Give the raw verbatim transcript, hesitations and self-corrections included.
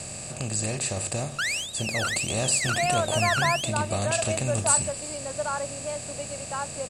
Gesellschafter sind auch die ersten Güterkunden, die die Bahnstrecke nutzen.